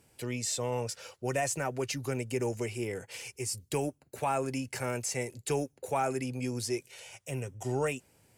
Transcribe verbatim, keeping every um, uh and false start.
three songs. Well, that's not what you're going to get over here. It's dope quality content, dope quality music, and a great